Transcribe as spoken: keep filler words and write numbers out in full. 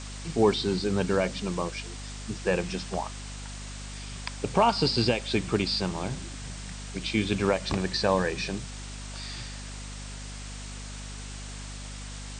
forces in the direction of motion instead of just one. The process is actually pretty similar. We choose a direction of acceleration.